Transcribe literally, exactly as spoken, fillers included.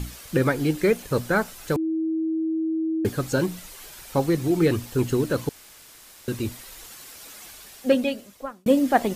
đẩy mạnh liên kết hợp tác trong hấp dẫn. Phóng viên Vũ Miền thường trú tại khu Bình Định, Quảng Ninh và thành